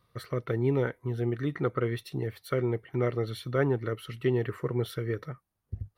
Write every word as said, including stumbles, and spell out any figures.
Посла Танина незамедлительно провести неофициальное пленарное заседание для обсуждения реформы Совета.